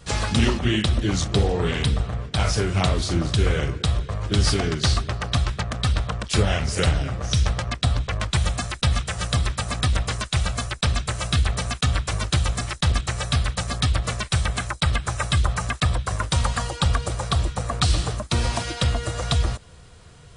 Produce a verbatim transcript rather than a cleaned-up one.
New beat is boring. Acid house is dead. This is trance dance.